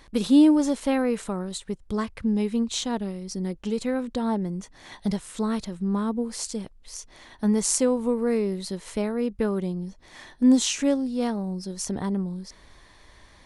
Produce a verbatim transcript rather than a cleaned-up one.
But here was a fairy forest with black moving shadows and a glitter of diamonds and a flight of marble steps and the silver roofs of fairy buildings and the shrill yells of some animals.